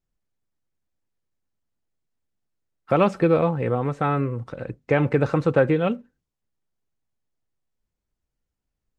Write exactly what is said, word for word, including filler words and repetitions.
خلاص كده اه يبقى مثلا كام كده؟ خمسة وتلاتين ألف.